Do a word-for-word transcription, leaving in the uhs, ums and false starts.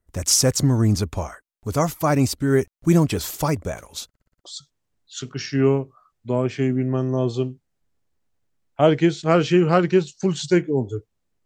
that sets Marines apart. With our fighting spirit, we don't just fight battles. Sıkışıyor, daha şey bilmen lazım. Herkes, her şey, herkes full stack olacak.